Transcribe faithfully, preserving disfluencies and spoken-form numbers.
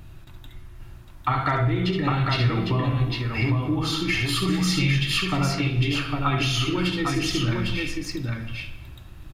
Acabei de garantir ao banco recursos suficientes para atender às suas necessidades.